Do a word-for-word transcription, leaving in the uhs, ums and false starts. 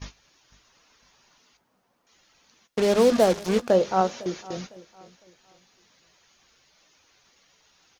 Природа дикой Африки.